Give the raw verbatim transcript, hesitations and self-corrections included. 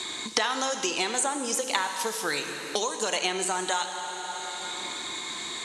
Download the Amazon Music app for free or go to Amazon dot com.